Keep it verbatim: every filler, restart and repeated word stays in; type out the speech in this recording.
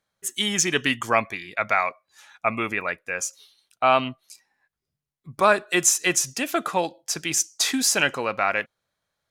it's easy to be grumpy about a movie like this. Um, but it's it's difficult to be too cynical about it.